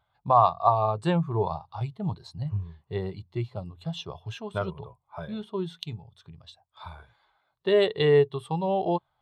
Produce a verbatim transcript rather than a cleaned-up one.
まあ、あ全フロア空いてもですね、うんえー、一定期間のキャッシュは保証するという、はい、そういうスキームを作りました。はい、で、えー、とその